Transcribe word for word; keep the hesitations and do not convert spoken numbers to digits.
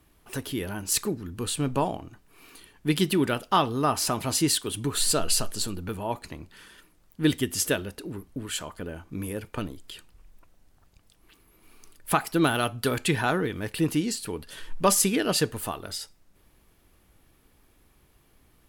attackera en skolbuss med barn, vilket gjorde att alla San Franciscos bussar sattes under bevakning, vilket istället orsakade mer panik. Faktum är att Dirty Harry med Clint Eastwood baserar sig på fallet.